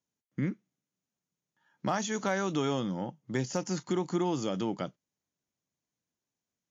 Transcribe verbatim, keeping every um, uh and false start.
ん?毎週火曜土曜の別冊袋クローズはどうか。